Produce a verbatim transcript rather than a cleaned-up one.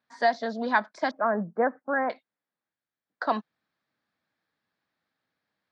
Sessions, we have touched on different com